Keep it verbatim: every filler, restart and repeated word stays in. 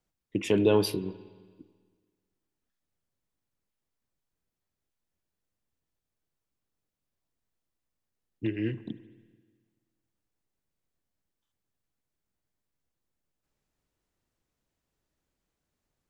que tu aimes bien aussi. Mhm.